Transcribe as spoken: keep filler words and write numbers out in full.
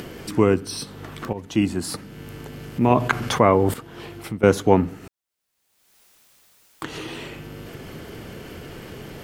Words of Jesus. Mark twelve from verse one.